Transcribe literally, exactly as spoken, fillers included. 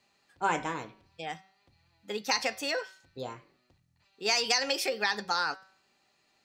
Oh, I died. Yeah. Did he catch up to you? Yeah. Yeah, you gotta make sure you grab the bomb.